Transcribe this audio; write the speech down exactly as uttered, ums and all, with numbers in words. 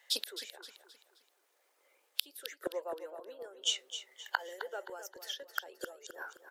Kicusia. Kicuś próbował ją ominąć, ale ryba była zbyt szybka i groźna.